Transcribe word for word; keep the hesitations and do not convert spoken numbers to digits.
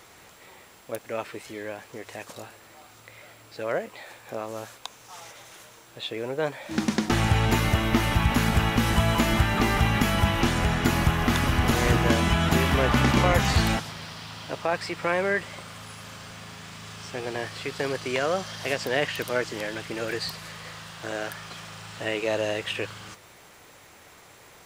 wipe it off with your uh, your tack cloth. So alright, I'll, uh, I'll show you when I'm done. And uh, here's my parts, epoxy primered. So I'm gonna shoot them with the yellow. I got some extra parts in here, I don't know if you noticed. Uh, I got an extra